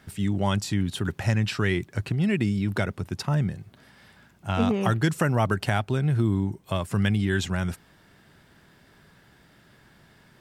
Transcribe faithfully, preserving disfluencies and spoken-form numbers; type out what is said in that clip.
If you want to sort of penetrate a community, you've got to put the time in. Uh, mm-hmm. Our good friend Robert Kaplan, who uh, for many years ran the